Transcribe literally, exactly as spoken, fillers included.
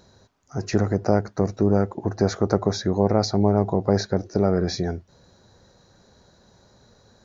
Atxiloketak, torturak, urte askotako zigorra, Zamorako apaiz kartzela berezian.